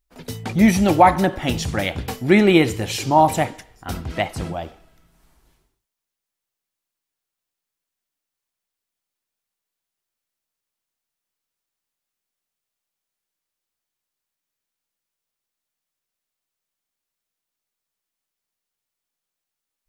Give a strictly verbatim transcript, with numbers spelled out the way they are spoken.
Using the Wagner paint sprayer really is the smarter and better way.